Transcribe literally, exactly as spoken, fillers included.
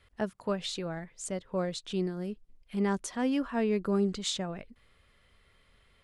"Of course you are," said Horace genially, "and I'll tell you how you're going to show it.